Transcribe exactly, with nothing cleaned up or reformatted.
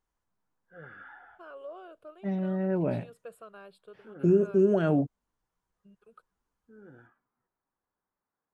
Falou, eu tô lembrando É, que ué. tinha os personagens, todo mundo Um, igual. um é o Nunca